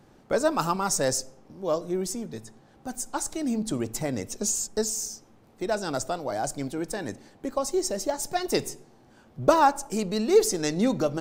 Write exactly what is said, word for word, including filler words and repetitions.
President Mahama says, well, he received it. But asking him to return it is, is he doesn't understand why asking him to return it. Because he says he has spent it. But he believes in a new government